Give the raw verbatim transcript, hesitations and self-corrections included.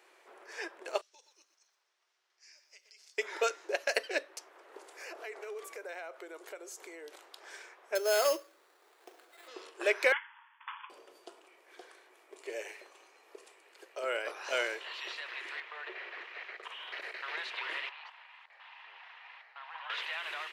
No. Anything but that. I know what's gonna happen. I'm kind of scared. Hello? Liquor? Okay. Alright, alright.